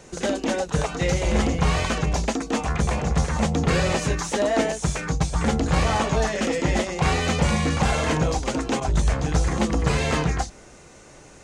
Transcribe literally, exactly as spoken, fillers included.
Another day, will success come our way? I don't know what more to do.